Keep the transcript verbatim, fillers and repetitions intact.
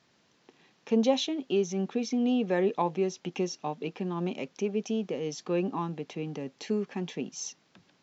Congestion is increasingly very obvious because of economic activity that is going on between the two countries